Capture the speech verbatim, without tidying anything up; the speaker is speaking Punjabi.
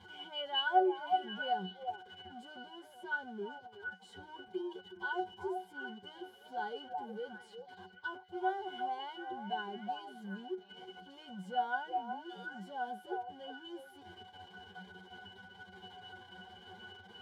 हैरान रह गया ਜਦੋਂ ਸਾਨੂੰ ਛੋਟੀ ਅੱਠ ਸੀਟਰ ਫਲਾਈਟ ਵਿੱਚ ਆਪਣਾ ਹੈਂਡ ਬੈਗੇਜ ਵੀ ਲਿਜਾਣ ਦੀ ਇਜਾਜ਼ਤ ਨਹੀਂ ਸੀ।